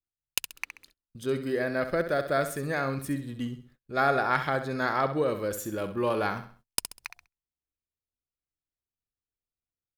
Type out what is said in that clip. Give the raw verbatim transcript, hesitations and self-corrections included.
Dzogoe ene ƒe tata si nye aŋutiɖiɖi la le axadzi na abo eve si le blɔ la.